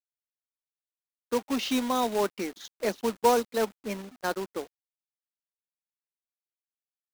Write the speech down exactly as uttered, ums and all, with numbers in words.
Tokushima Warriors, a football club in Naruto.